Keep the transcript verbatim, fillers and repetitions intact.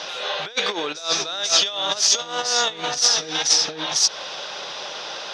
بگو لبک یا حسین.